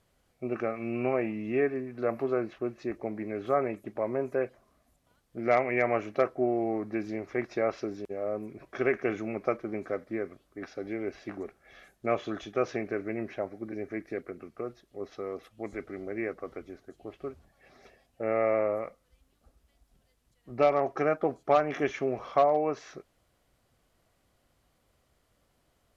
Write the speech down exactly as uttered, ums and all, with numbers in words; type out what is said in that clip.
Pentru că noi ieri le-am pus la dispoziție combinezoane, echipamente, i-am ajutat cu dezinfecția astăzi. Cred că jumătate din cartier, exagerez sigur. Ne-au solicitat să intervenim și am făcut dezinfecție pentru toți. O să suporte primăria toate aceste costuri. Dar au creat o panică și un haos